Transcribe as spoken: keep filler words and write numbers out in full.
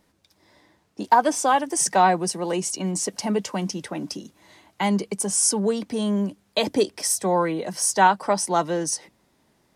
The Other Side of the Sky was released in September twenty twenty, and it's a sweeping, epic story of star-crossed lovers